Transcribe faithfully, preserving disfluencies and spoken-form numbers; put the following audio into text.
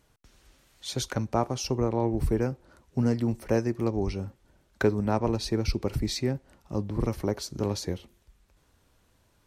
S'escampava sobre l'Albufera una llum freda i blavosa, que donava a la seva superfície el dur reflex de l'acer.